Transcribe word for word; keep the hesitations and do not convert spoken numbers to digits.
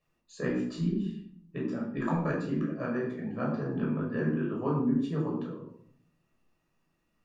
Safety est un est compatible avec une vingtaine de modèles de drones multirotors.